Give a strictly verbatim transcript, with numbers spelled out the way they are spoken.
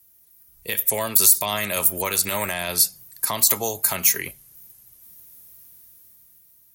It forms the spine of what is known as Constable Country.